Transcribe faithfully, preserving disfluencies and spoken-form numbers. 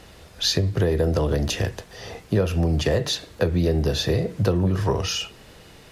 sempre eren del ganxet, i els mongets havien de ser de l'ull ros.